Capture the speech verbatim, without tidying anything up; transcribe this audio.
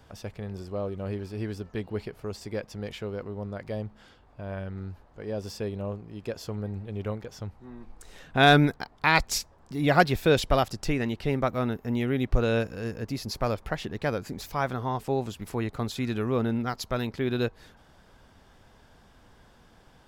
second innings as well. You know, he was he was a big wicket for us to get to make sure that we won that game. Um, but yeah, as I say, you know, you get some and, and you don't get some. Mm. Um, at you had your first spell after tea, then you came back on and you really put a, a, a decent spell of pressure together. I think it was five and a half overs before you conceded a run, and that spell included a